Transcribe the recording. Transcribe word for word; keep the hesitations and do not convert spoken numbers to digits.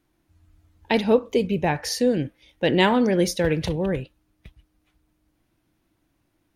I'd hoped they'd be back soon, but now I'm really starting to worry.